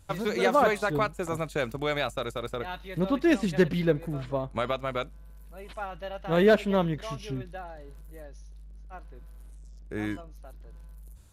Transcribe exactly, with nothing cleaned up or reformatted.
Ja, ja w którejś zakładce zaznaczyłem, to byłem ja, sorry, sorry, sorry. Ja no to ty jesteś debilem, kurwa. My bad, my bad. No i pa, teraz tak. No i Jasiu na mnie krzyczy. Yes, started. Y